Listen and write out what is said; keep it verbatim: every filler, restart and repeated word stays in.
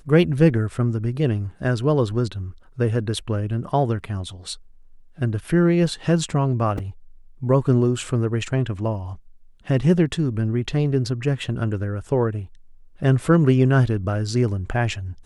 Great vigor from the beginning, as well as wisdom, they had displayed in all their counsels, and a furious, headstrong body, broken loose from the restraint of law, had hitherto been retained in subjection under their authority, and firmly united by zeal and passion,